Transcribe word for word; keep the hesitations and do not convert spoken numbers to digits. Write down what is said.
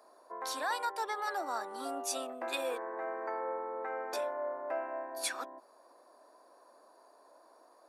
嫌いな食べ物は人参でってちょっ